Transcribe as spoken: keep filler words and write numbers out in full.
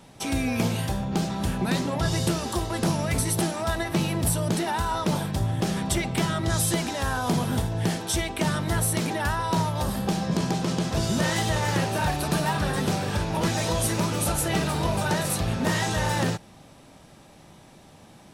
Najednou levitu komplikuju, existuju a nevím, co dál. Čekám na signál, čekám na signál. Ne, ne, tak to teda ne. Pojďme, kluci, budu zase jenom lovec. Ne, ne.